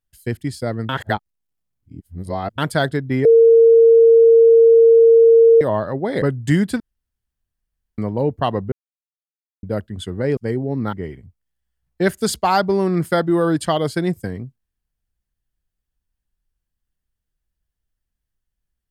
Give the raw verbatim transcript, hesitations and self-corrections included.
fifty-seven. I got I contacted D They are aware, but due to the low probability of conducting surveillance, they will not be gating. If the spy balloon in February taught us anything,